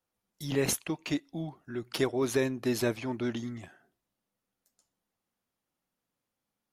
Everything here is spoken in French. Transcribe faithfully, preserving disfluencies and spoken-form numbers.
Il est stocké où, le kérosène des avions de ligne?